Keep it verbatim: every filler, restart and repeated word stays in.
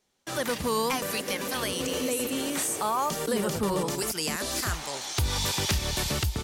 Liverpool, everything for ladies. Ladies of Liverpool with Leanne Campbell.